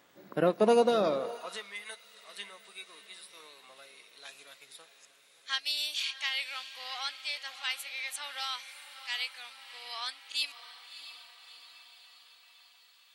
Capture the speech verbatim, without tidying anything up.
र कता कता अझै मेहनत अझै नपुगेको हो कि जस्तो मलाई लागिराखेको छ। हामी कार्यक्रमको अन्त्यतर्फ आइसकेका छौं र कार्यक्रमको अन्तिम